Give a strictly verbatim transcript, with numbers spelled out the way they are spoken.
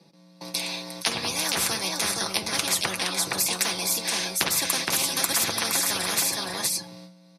El video fue vetado en varios programas musicales por su contenido sabroso.